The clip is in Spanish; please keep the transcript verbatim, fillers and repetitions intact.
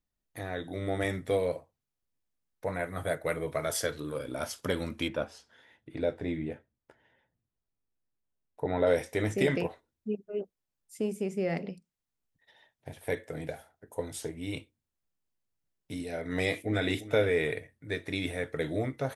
en algún momento ponernos de acuerdo para hacer lo de las preguntitas y la trivia. ¿Cómo la ves? ¿Tienes Sí, te... tiempo? Sí, sí, sí, sí, dale. Perfecto, mira, conseguí y armé una lista de, de trivias de preguntas